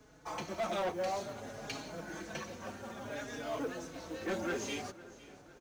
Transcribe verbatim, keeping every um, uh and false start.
Get ready.